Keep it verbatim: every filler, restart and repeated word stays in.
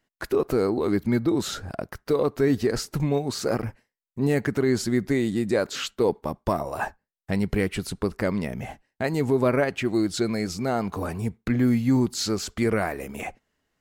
Кто-то ловит медуз, а кто-то ест мусор. Некоторые святые едят что попало. Они прячутся под камнями. Они выворачиваются наизнанку, они плюются спиралями.